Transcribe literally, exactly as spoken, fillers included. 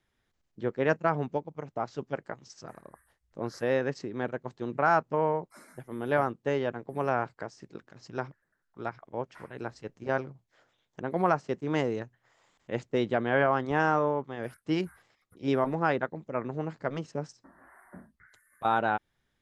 Yo quería trabajar un poco, pero estaba súper cansado. Entonces decidí- me recosté un rato, después me levanté, ya eran como las casi, casi las, las ocho, por ahí, las siete y algo. Eran como las siete y media. Este, ya me había bañado, me vestí y vamos a ir a comprarnos unas camisas para